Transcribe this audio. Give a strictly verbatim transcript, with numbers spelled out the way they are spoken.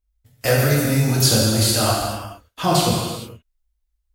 Everything would suddenly stop. Hospital.